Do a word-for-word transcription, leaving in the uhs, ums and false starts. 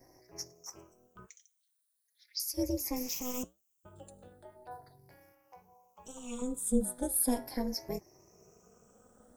Soothing Sunshine. And since this set comes with